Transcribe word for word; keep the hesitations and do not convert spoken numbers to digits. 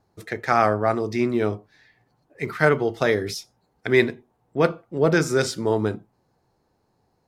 Kaká or Ronaldinho, incredible players. I mean, what what is this moment